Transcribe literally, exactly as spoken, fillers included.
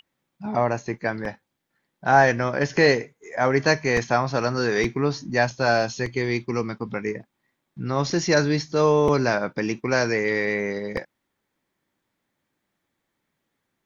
Ahora sí cambia. Ay, no, es que ahorita que estábamos hablando de vehículos, ya hasta sé qué vehículo me compraría. No sé si has visto la película de